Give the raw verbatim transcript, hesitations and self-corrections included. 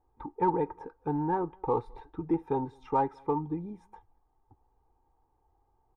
to erect an outpost to defend strikes from the east.